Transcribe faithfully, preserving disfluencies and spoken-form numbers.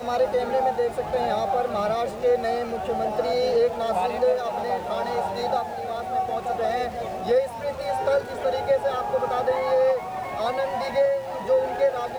हमारे कैमरे में देख सकते हैं यहाँ पर महाराष्ट्र के नए मुख्यमंत्री एकनाथ शिंदे अपने ठाणे स्थित अपने निवास में पहुँच चुके हैं। ये स्मृति स्थल जिस तरीके से आपको बता दें, ये आनंद दिघे जो उनके राज्य